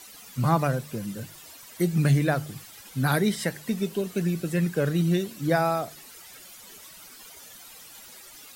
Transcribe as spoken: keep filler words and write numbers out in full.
महाभारत के अंदर एक महिला को नारी शक्ति के तौर पे रिप्रेजेंट कर रही है या